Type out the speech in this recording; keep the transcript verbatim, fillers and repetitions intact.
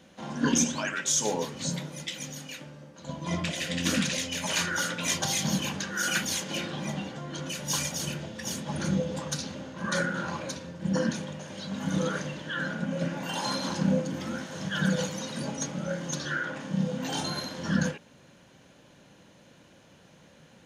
Those pirate swords.